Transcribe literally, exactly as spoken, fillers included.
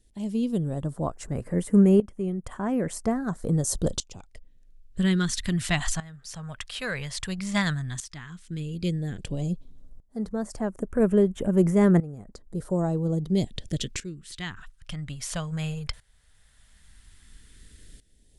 I have even read of watchmakers who made the entire staff in a split chuck, but I must confess I am somewhat curious to examine a staff made in that way, and must have the privilege of examining it before I will admit that a true staff can be so made.